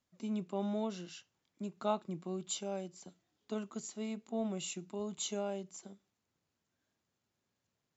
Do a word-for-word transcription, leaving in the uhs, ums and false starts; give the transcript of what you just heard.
ты не поможешь никак не получается только своей помощью получается